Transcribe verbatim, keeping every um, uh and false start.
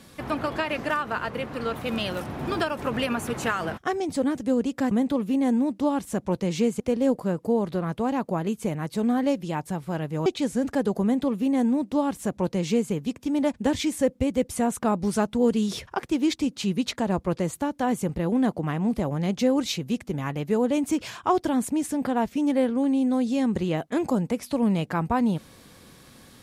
O încălcare gravă a drepturilor femeilor, nu doar o problemă socială. A menționat Viorica, momentul vine nu doar să protejeze Teleucă, coordonatoarea Coaliției Naționale Viața fără violență, precizând că documentul vine nu doar să protejeze victimele, dar și să pedepsească abuzatorii. Activiștii civici care au protestat azi împreună cu mai multe O N G-uri și victime ale violenței au transmis încă la finele lunii noiembrie, în contextul unei campanii